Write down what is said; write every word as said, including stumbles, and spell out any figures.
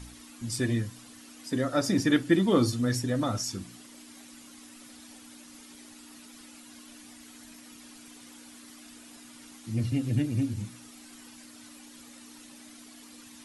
Seria. Seria, assim, seria perigoso, mas seria massa.